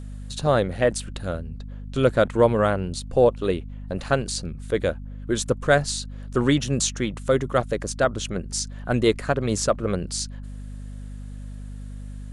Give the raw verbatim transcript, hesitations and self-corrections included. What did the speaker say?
This time heads returned to look at Romoran's portly and handsome figure, which the press, the Regent Street photographic establishments, and the Academy supplements